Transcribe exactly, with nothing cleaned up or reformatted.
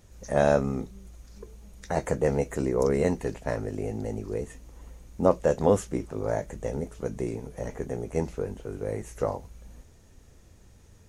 um, academically oriented family in many ways. Not that most people were academics, but the academic influence was very strong.